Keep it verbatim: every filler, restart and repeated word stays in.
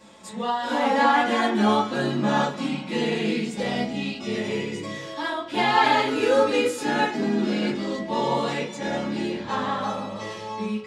Wide-eyed and open-mouthed he gazed and he gazed. How can you be certain, little boy? Tell me how.